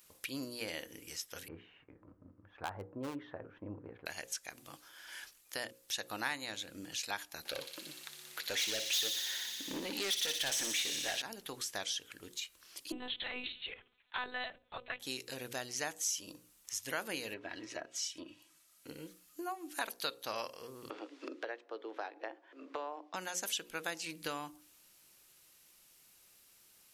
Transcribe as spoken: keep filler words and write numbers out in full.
opinie, jest to wieś szlachetniejsza, już nie mówię szlachecka, bo te przekonania, że my szlachta to ktoś lepszy, jeszcze czasem się zdarza, ale to u starszych ludzi. I na szczęście, ale o takiej rywalizacji, zdrowej rywalizacji, no warto to brać pod uwagę, bo ona zawsze prowadzi do